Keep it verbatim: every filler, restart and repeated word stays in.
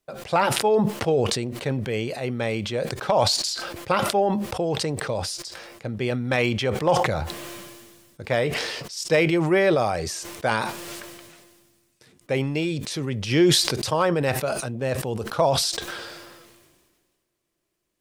Platform porting can be a major, the costs, platform porting costs can be a major blocker. Okay, Stadia realise that they need to reduce the time and effort and therefore the cost